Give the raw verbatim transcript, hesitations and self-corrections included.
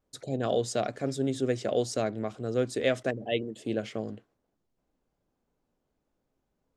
Keine Aussa kannst du nicht so welche Aussagen machen, da sollst du eher auf deine eigenen Fehler schauen.